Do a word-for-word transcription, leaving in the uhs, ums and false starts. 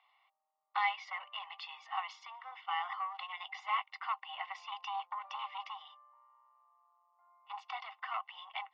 I S O images are a single file holding an exact copy of a C D or D V D. Instead of copying and